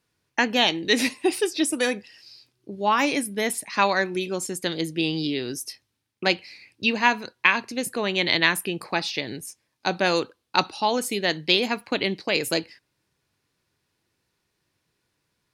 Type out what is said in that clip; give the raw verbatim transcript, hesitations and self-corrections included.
again, this, this is just something like, why is this how our legal system is being used? Like, you have activists going in and asking questions about a policy that they have put in place. Like,